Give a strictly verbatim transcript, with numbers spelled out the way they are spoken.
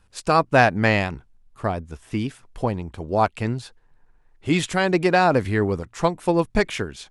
"Stop that man!" cried the thief, pointing to Watkins. "He's trying to get out of here with a trunk full of pictures."